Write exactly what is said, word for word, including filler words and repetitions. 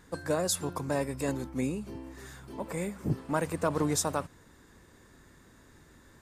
What's up guys, welcome back again with me. Oke, okay, mari kita berwisata